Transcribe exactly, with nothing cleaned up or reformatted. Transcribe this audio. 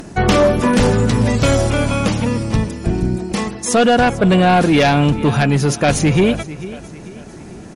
Saudara pendengar yang Tuhan Yesus kasihi,